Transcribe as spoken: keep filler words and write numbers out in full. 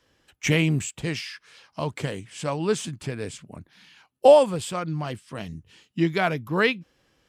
James Tish. Okay, so listen to this one. All of a sudden, my friend, you got a great